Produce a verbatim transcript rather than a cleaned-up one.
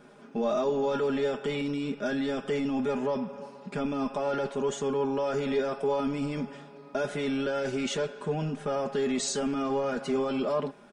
وأول اليقين اليقين بالرب، كما قالت رسل الله لأقوامهم: أفي الله شك فاطر السماوات والأرض